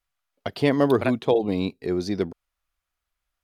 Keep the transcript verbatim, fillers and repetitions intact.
I can't remember but who I, told me. It was either